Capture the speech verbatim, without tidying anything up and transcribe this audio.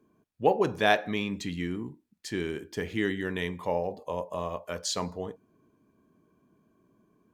What would that mean to you to to hear your name called uh, uh, at some point?